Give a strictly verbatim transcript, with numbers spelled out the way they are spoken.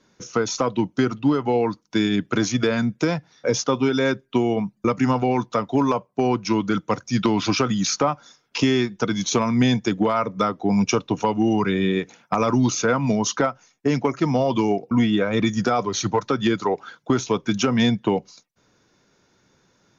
È stato per due volte presidente, è stato eletto la prima volta con l'appoggio del Partito Socialista, che tradizionalmente guarda con un certo favore alla Russia e a Mosca, e in qualche modo lui ha ereditato e si porta dietro questo atteggiamento.